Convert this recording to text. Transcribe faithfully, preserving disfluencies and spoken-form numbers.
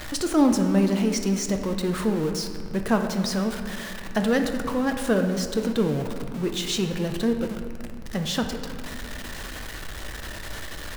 Mister Thornton made a hasty step or two forwards, recovered himself, and went with quiet firmness to the door, which she had left open, and shut it.